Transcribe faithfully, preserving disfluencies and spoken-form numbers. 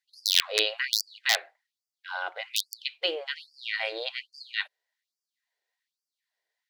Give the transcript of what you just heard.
เองแบบอ่าเป็น Marketing อะไรอย่างงี้อะไรงี้แบบ